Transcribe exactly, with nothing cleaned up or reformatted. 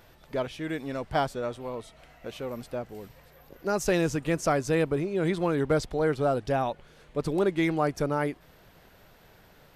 got to shoot it and, you know, pass it as well as that showed on the stat board. Not saying it's against Isaiah, but he, you know, he's one of your best players without a doubt. But to win a game like tonight,